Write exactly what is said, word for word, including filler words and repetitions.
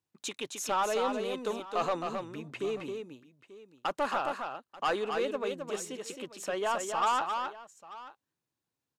चिकित्सालयं नेतुम् अहं बिभेमि। अतः आयुर्वेदवैद्यस्य चिकित्सया सा